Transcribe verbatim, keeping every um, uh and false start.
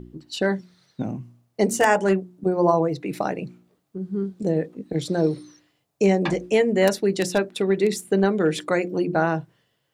Sure. No. And sadly, we will always be fighting. Mm-hmm. There, there's no end in this. We just hope to reduce the numbers greatly by